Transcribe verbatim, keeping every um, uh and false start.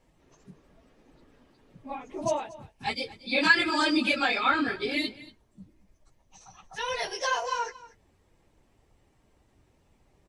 Come on, come on. I did. You're not even letting me get my armor, dude. Doing it, we got locked.